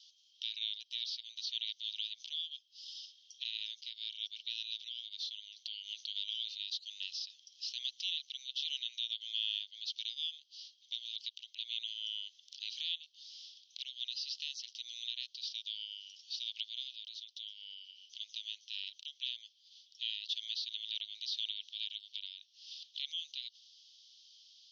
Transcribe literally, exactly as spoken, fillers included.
per le diverse condizioni che abbiamo trovato in prova e anche per, per via delle prove che sono molto, molto veloci e sconnesse. Stamattina il primo giro non è andato come, come speravamo, abbiamo qualche problemino ai freni, però con assistenza il team Munaretto è stato, è stato preparato e ha risolto prontamente il problema e ci ha messo nelle migliori condizioni per poter recuperare. Rimonta che